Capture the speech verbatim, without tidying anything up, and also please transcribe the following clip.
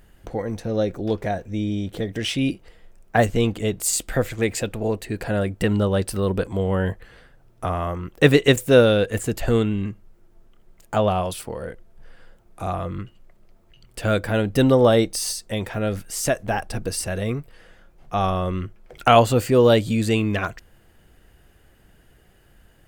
important to like look at the character sheet, I think it's perfectly acceptable to kind of like dim the lights a little bit more, um, if it, if the if the tone allows for it, um, to kind of dim the lights and kind of set that type of setting. Um, I also feel like using natural